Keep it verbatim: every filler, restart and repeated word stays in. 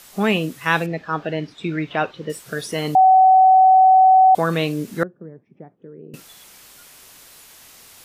point, having the confidence to reach out to this person, forming your career trajectory.